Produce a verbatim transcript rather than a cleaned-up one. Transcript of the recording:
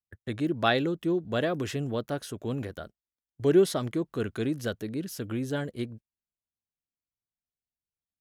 म्हणटकीर बायलो त्यो बऱ्या भशेन वताक सुकोवन घेतात. बऱ्यो सामक्यो करकरीत जातकीर सगळीं जाण एक